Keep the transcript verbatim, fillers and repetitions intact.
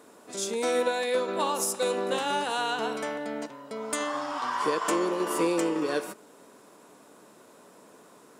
Tina, eu posso cantar, que é por um fim minha vida.